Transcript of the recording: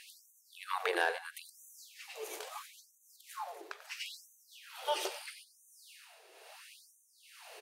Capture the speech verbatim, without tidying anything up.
Pinali natin.